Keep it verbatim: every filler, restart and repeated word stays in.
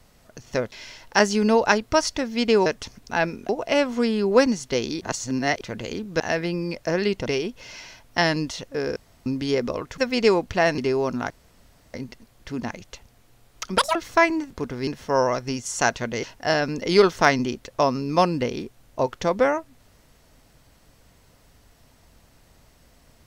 third. As you know, I post a video that um, every Wednesday as an extra day, but having a little day and uh, be able to the video plan video online tonight. But you'll find put in for this Saturday. Um, you'll find it on Monday, October